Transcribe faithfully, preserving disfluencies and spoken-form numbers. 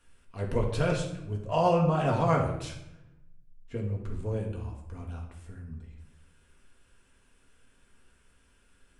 I protest with all my heart, General Pervoyedov brought out firmly.